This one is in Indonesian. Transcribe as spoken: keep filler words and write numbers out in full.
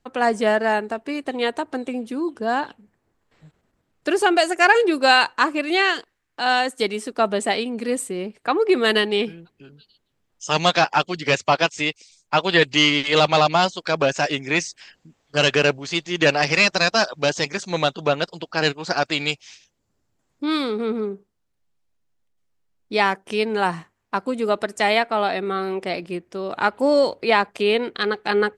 pelajaran, tapi ternyata penting juga. Terus sampai sekarang juga akhirnya eh, jadi suka bahasa Inggris sih. Kamu gimana nih? Sama Kak, aku juga sepakat sih. Aku jadi lama-lama suka bahasa Inggris gara-gara Bu Siti dan akhirnya ternyata bahasa Inggris membantu banget untuk karirku saat ini. Hmm, hmm, hmm. Yakin lah. Aku juga percaya kalau emang kayak gitu. Aku yakin anak-anak